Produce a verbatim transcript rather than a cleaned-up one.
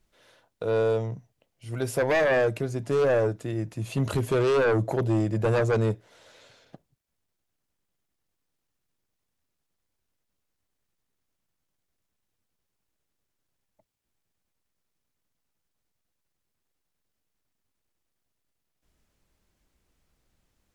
Euh, je voulais savoir euh, quels étaient euh, tes, tes films préférés euh, au cours des, des dernières années.